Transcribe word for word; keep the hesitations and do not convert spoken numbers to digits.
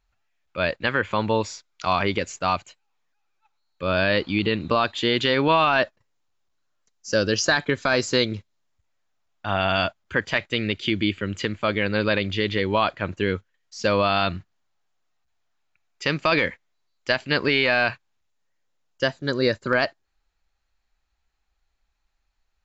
but never fumbles. Oh, he gets stopped. But you didn't block J J Watt. So they're sacrificing, uh, protecting the Q B from Tim Fugger, and they're letting J J Watt come through. So, um, Tim Fugger, definitely, uh, definitely a threat.